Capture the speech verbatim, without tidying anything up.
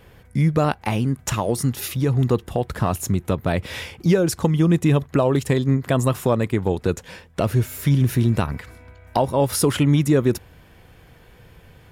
Über eintausendvierhundert Podcasts mit dabei. Ihr als Community habt Blaulichthelden ganz nach vorne gewotet. Dafür vielen, vielen Dank. Auch auf Social Media wird